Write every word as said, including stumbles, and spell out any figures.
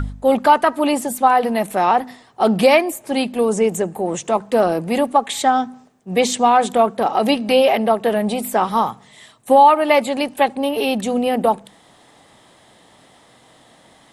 Kolkata police has filed an F I R against three close aides of Ghosh, Doctor Virupaksha Biswas, Doctor Avik Dey and Doctor Ranjit Saha, for allegedly threatening a junior doctor.